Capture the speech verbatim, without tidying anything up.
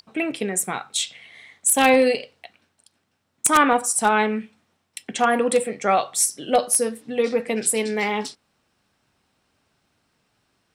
blinking as much. So time after time, trying all different drops, lots of lubricants in there.